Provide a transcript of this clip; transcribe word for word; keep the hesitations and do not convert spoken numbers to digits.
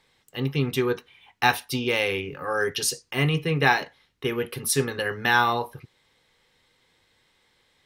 anything to do with F D A or just anything that they would consume in their mouth.